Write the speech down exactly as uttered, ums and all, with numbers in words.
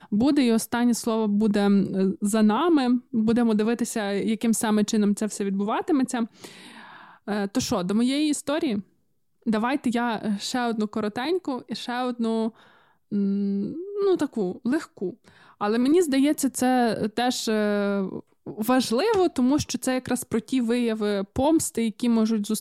буде, і останнє слово буде за нами. Будемо дивитися, яким саме чином це все відбуватиметься. То що, до моєї історії? Давайте я ще одну коротеньку і ще одну, ну, таку легку. Але мені здається, це теж важливо, тому що це якраз про ті вияви помсти, які можуть